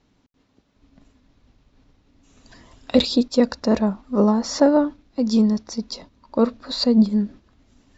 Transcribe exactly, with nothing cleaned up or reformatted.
архитектора власова одиннадцать корпус один